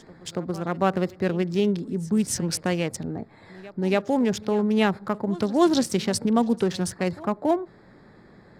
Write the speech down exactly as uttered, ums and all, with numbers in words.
чтобы зарабатывать первые деньги и быть самостоятельной. Но я помню, что у меня в каком-то возрасте, сейчас не могу точно сказать в каком,